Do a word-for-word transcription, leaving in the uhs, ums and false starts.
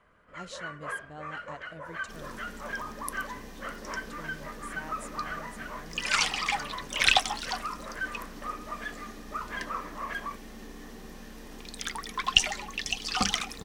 I shall miss Bella at every turn. Turning with a sad smile as I finally